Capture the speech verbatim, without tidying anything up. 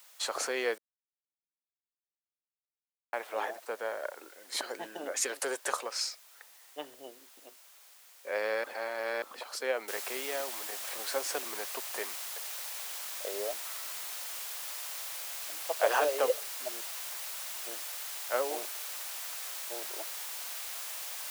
الشخصية دي عارف الواحد ابتدى شغ... الأسئلة ابتدت تخلص. آه آه شخصية أمريكية ومن المسلسل من التوب عشرة. ايوه هل هل طب من... أقول قول قول